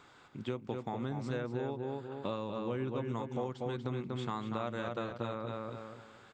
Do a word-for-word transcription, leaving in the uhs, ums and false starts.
जो परफॉर्मेंस है वो वर्ल्ड कप नॉकआउट्स में एकदम एकदम शानदार रहता था।